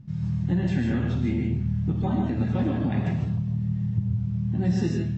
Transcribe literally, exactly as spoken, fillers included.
And it turned out to be the plank in the phytoplankton. And I said,